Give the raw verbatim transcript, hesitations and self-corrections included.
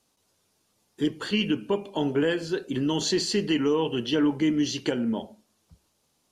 Épris de pop anglaise, ils n'ont cessé dès lors de dialoguer musicalement.